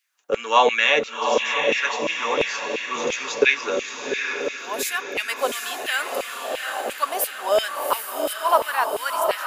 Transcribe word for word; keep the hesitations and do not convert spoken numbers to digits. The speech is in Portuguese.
anual médio de vinte e sete milhões nos últimos três anos. Poxa, é uma economia e tanto. No começo do ano, alguns colaboradores da